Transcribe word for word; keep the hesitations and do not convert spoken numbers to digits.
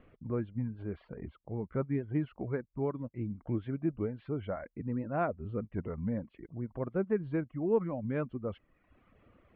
dois mil e dezesseis, colocando em risco o retorno, inclusive de doenças já eliminadas anteriormente. O importante é dizer que houve um aumento das